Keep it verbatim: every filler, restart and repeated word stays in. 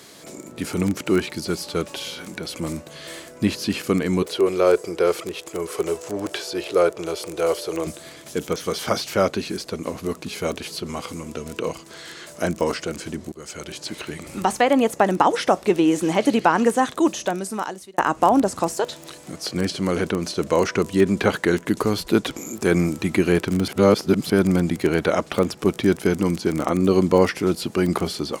die Vernunft durchgesetzt hat, dass man nicht sich von Emotionen leiten darf, nicht nur von der Wut sich leiten lassen darf, sondern etwas, was fast fertig ist, dann auch wirklich fertig zu machen, um damit auch einen Baustein für die Buga fertig zu kriegen. Was wäre denn jetzt bei einem Baustopp gewesen? Hätte die Bahn gesagt, gut, dann müssen wir alles wieder abbauen, das kostet? Ja, zunächst einmal hätte uns der Baustopp jeden Tag Geld gekostet, denn die Geräte müssen werden. Wenn die Geräte abtransportiert werden, um sie in eine andere Baustelle zu bringen, kostet es auch